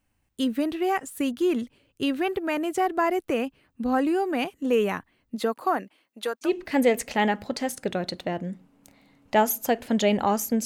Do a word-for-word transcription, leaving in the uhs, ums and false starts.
ᱤᱵᱷᱮᱱᱴ ᱨᱮᱭᱟᱜ ᱥᱤᱜᱤᱞ event manager ᱵᱟᱨᱮᱛᱮ ᱵᱷᱚᱞᱤᱭᱩᱢᱮ ᱞᱟᱹᱭᱟ ᱡᱚᱠᱷᱚᱱ ᱡᱚᱛᱚ... Dieb kann sie als kleiner Protest gedeutet werden. Das zeugt von Jane Austens